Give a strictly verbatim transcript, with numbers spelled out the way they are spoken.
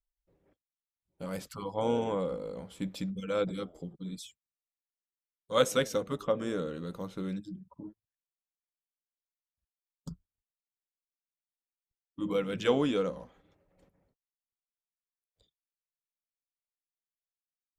Un restaurant, euh, ensuite petite balade et hop, proposition. Ouais, c'est vrai que c'est un peu cramé euh, les vacances à Venise du coup. Oui, bah elle va dire oui alors.